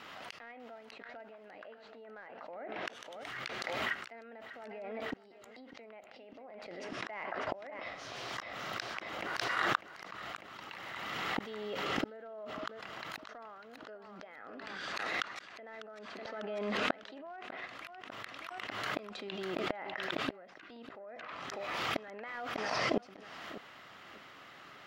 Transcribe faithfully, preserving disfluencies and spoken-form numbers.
I'm going to plug in my H D M I cord, cord, cord. and I'm going to plug in the Ethernet cable into this back cord. The little, little prong goes down. Then I'm going to plug in my keyboard into the back U S B port, and my mouse into the